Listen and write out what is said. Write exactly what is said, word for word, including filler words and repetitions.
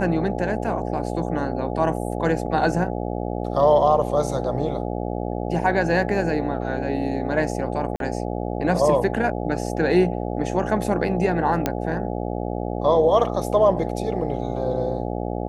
يومين ثلاثة أطلع السخنة. لو تعرف قرية اسمها أزهى، اه اعرف ازهى جميلة. دي حاجة زيها كده، زي ما زي مراسي، لو تعرف مراسي نفس اه الفكرة، بس تبقى إيه، مشوار خمسة وأربعين دقيقة من عندك، فاهم؟ اه وارخص طبعا بكتير من ال